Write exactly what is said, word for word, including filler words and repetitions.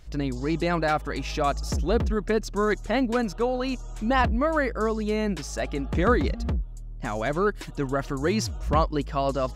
and a rebound after a shot slipped through Pittsburgh Penguins goalie Matt Murray early in the second period. However, the referees promptly called off